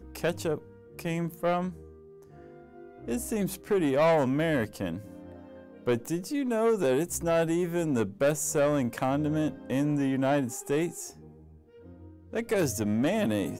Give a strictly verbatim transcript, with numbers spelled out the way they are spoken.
ketchup came from? It seems pretty all-American. But did you know that it's not even the best-selling condiment in the United States? That goes to mayonnaise.